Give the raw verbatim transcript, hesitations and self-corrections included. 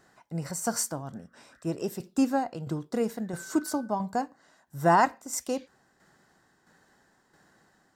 in die gesig staar nie, deur effektiewe en doeltreffende voedselbanke werk te skep